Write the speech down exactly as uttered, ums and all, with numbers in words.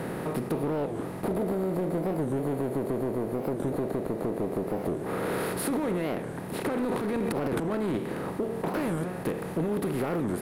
ってところコココココココココココココココココすごいね光の加減とかでたまにお赤やなって思う時があるんです